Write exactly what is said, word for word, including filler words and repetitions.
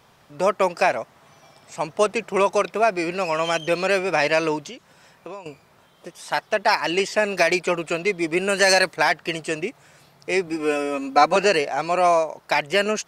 टंकार संपत्ति ठूल करथिबा विभिन्न गणमाध्यम रे भाइराल होउची एवं सातटा आलिशान गाड़ी चढ़ुचंदी विभिन्न जगार फ्लैट किनिचंदी ए बाबदरे आमर कार्यानुष्ठान